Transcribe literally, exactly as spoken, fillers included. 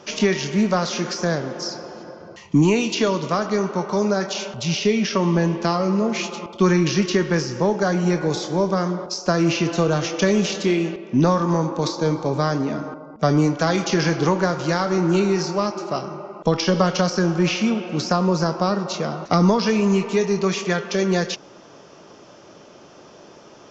drzwi waszych serc. Miejcie odwagę pokonać dzisiejszą mentalność, w której życie bez Boga i Jego słowa staje się coraz częściej normą postępowania. Pamiętajcie, że droga wiary nie jest łatwa. Potrzeba czasem wysiłku, samozaparcia, a może i niekiedy doświadczenia